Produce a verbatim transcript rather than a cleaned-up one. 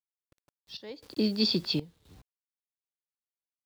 шесть из десяти